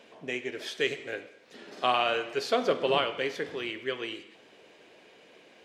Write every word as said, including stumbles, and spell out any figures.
negative statement. Uh, the Sons of Belial basically really